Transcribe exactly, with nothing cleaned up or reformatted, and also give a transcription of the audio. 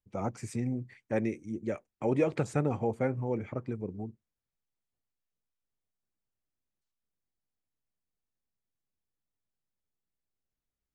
ده عكس سنين يعني ي- او دي اكتر سنه هو فعلا هو اللي حرك ليفربول.